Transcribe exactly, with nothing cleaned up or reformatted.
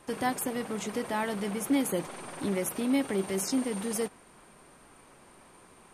të taksave për qytetarët dhe bizneset, investime prej pesëqind e dyzet